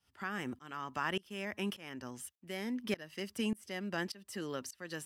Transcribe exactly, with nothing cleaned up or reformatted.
Prime on all body care and candles. Then get a fifteen stem bunch of tulips for just